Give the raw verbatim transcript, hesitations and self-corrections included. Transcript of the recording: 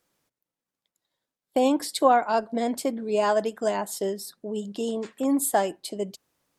Thanks to our augmented reality glasses, we gain insight to the